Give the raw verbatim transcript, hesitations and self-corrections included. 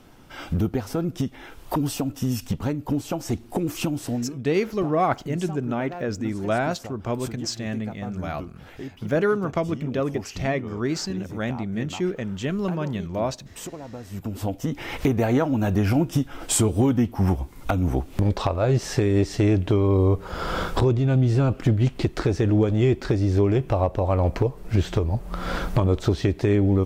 De personnes qui conscientisent, qui prennent conscience et confiance en eux. Dave LaRocque ended the night as the last Republican standing in Loudoun. Veteran Republican delegates Tag Grayson, Randy Minshew, and Jim LeMunyon lost. Sur la base du consenti, et derrière, on a des gens qui se redécouvrent à nouveau. Mon travail, c'est essayer de redynamiser un public qui est très éloigné et très isolé par rapport à l'emploi, justement, dans notre société où le